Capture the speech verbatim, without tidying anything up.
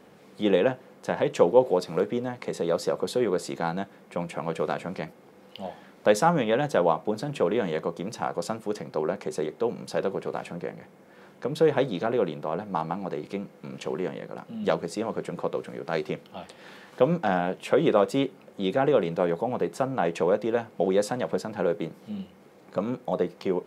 二嚟咧就係、是、喺做嗰個過程裏邊咧，其實有時候佢需要嘅時間咧仲長過做大腸鏡。哦。第三樣嘢咧就係、是、話本身做呢樣嘢個檢查個辛苦程度咧，其實亦都唔使得過做大腸鏡嘅。咁所以喺而家呢個年代咧，慢慢我哋已經唔做呢樣嘢㗎啦。嗯、尤其是因為佢準確度仲要低添。係。咁誒、呃、取而代之，而家呢個年代，如果我哋真係做一啲咧冇嘢伸入去身體裏邊，咁、嗯、我哋叫